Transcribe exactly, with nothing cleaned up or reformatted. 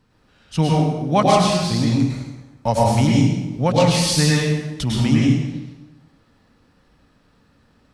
So what you think of me, what you say to me,